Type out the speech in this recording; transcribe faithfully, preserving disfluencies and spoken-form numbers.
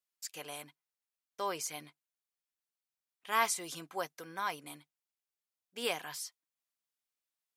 askeleen, toisen. Rääsyihin puettu nainen. Vieras.